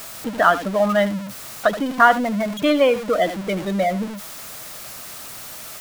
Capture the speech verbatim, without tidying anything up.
Altså, hvor man præcis har det, men han tillægger jo altså den bemærkning.